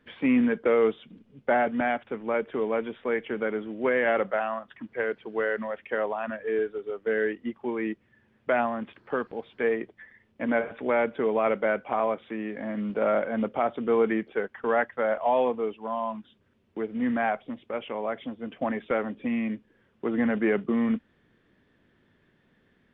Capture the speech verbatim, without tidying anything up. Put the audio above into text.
seen that those bad maps have led to a legislature that is way out of balance compared to where North Carolina is as a very equally balanced purple state. And that's led to a lot of bad policy, and uh, and the possibility to correct that, all of those wrongs with new maps and special elections in twenty seventeen was going to be a boon.